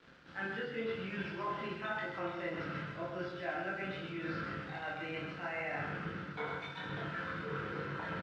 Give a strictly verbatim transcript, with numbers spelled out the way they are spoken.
I'm just going to use roughly half the content of this jar. I'm not going to use uh, the entire